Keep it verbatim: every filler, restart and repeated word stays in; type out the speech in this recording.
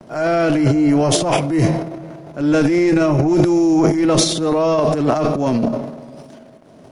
آله وصحبه الذين هدوا إلى الصراط الأقوم.